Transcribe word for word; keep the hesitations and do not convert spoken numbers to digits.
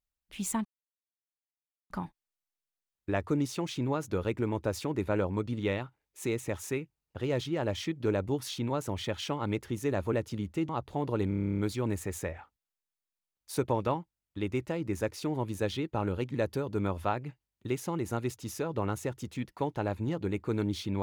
puis cinq ans. La Commission chinoise de réglementation des valeurs mobilières, C S R C, réagit à la chute de la bourse chinoise en cherchant à maîtriser la volatilité et à prendre les mesures nécessaires. Cependant, les détails des actions envisagées par le régulateur demeurent vagues, laissant les investisseurs dans l'incertitude quant à l'avenir de l'économie chinoise.